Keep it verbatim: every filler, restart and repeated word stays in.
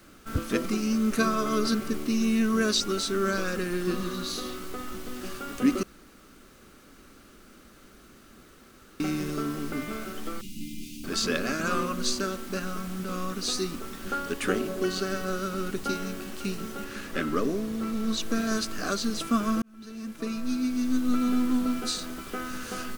Fifteen cars and fifteen restless riders. Three They set out on a southbound Odyssey. The train was out of Kankakee and rolls past houses, farms, and fields.